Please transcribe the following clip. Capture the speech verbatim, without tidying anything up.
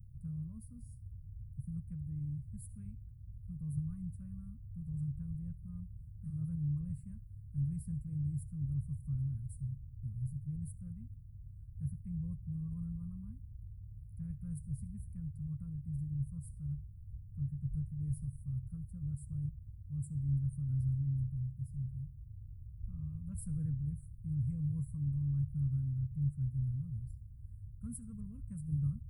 There are losses. If you look at the history, two thousand nine China, two thousand ten Vietnam, eleven in Malaysia, and recently in the eastern Gulf of Thailand. So, you know, is it really spreading, affecting both Monodon and Vannamei? Characterized by significant mortalities during the first uh, twenty to thirty days of uh, culture. That's why also being referred as early mortality syndrome. Uh, that's a very brief. You will hear more from Don Leitner and uh, Tim Flegel and others. Considerable work has been done